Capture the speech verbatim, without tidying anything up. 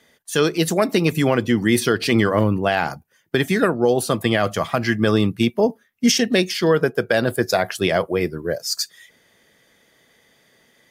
So it's one thing if you want to do research in your own lab, but if you're going to roll something out to one hundred million people, you should make sure that the benefits actually outweigh the risks.